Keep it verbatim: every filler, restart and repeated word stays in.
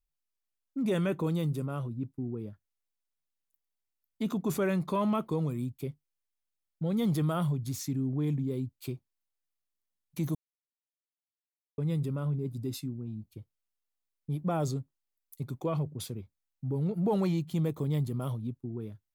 M ga-eme ka onye njem ahụ yipụ uwe ya. Ikuku fere nke ọma ka o nwere ike, ma onye njem ahụ jisiri uwe elu ya ike. Ikuku onye njem ahụ na-ejidesi uwe ya ike. N'ikpeazụ, ikuku ahụ kwụsịrị mgbe o nweghị ike ime ka onye njem ahụ yipụ uwe ya.